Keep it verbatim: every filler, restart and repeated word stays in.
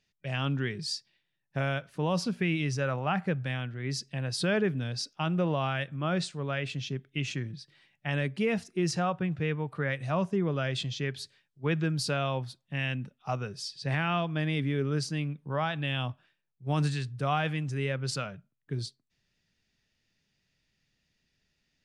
boundaries. Her philosophy is that a lack of boundaries and assertiveness underlie most relationship issues, and her gift is helping people create healthy relationships with themselves and others. So how many of you listening right now want to just dive into the episode? Because